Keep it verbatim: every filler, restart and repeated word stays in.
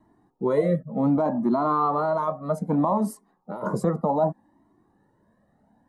وايه ونبدل. انا عمال العب ماسك الماوس، خسرت والله.